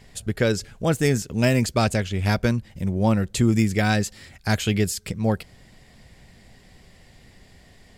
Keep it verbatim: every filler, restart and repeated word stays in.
Because once these landing spots actually happen and one or two of these guys actually gets more